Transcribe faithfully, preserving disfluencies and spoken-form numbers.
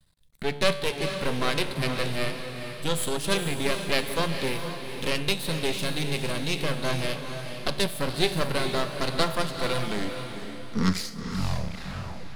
Twitter ਤੇ ਇੱਕ ਪ੍ਰਮਾਣਿਤ ਹੈਂਡਲ ਹੈ ਜੋ ਸੋਸ਼ਲ ਮੀਡੀਆ ਪਲੇਟਫਾਰਮ ਤੇ ਟ੍ਰੈਂਡਿੰਗ ਸੰਦੇਸ਼ਾਂ ਦੀ ਨਿਗਰਾਨੀ ਕਰਦਾ ਹੈ ਅਤੇ ਫਰਜ਼ੀ ਖਬਰਾਂ ਦਾ ਪਰਦਾਫਾਸ਼ ਕਰਨ ਲਈ